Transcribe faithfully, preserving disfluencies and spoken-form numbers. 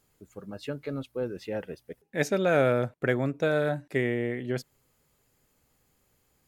tu formación, ¿qué nos puedes decir al respecto? Esa es la pregunta que yo